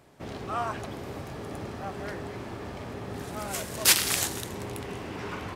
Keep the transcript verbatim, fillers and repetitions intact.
Ah, that hurt. Ah,